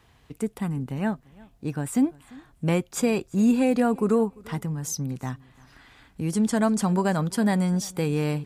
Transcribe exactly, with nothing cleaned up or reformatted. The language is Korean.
뜻하는데요. 이것은 매체 이해력으로 다듬었습니다. 요즘처럼 정보가 넘쳐나는 시대에